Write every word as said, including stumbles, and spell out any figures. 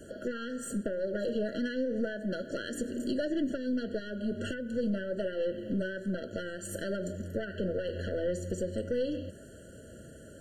glass bowl right here, and I love milk glass. If you guys have been following my blog, you probably know that I love milk glass. I love black and white colors specifically.